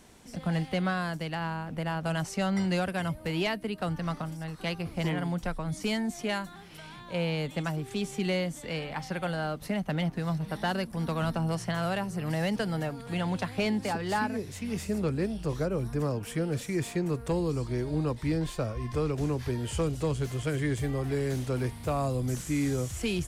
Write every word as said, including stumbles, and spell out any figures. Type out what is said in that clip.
con el tema de la, de la donación de órganos pediátrica, un tema con el que hay que generar mucha conciencia, eh, temas difíciles. Eh, ayer con lo de adopciones también estuvimos esta tarde junto con otras dos senadoras en un evento en donde vino mucha gente a hablar. Sigue, sigue siendo lento, Caro, el tema de adopciones, sigue siendo todo lo que uno piensa y todo lo que uno pensó en todos estos años, sigue siendo lento, el Estado metido. Sí,